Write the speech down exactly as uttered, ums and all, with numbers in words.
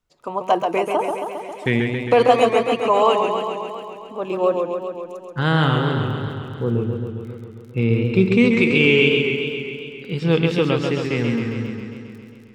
como tal pesa, Sí. pero también practico vole- voleibol. Ah, voleibol. Eh, ¿qué, qué, qué, eh, eso, eso lo haces en,